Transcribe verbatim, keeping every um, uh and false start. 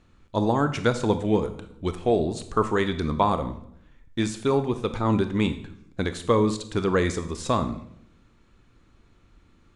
A large vessel of wood, with holes perforated in the bottom, is filled with the pounded meat and exposed to the rays of the sun.